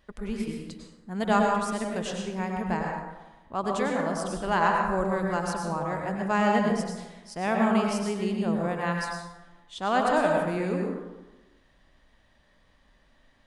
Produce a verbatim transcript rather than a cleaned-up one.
her pretty feet, and the doctor set a cushion behind her back, while the journalist, with a laugh, poured her a glass of water, and the violinist ceremoniously leaned over and asked, "Shall I turn for you?"